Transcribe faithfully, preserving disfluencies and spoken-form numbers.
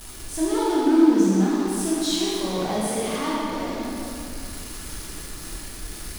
Somehow the room was not so cheerful as it had been.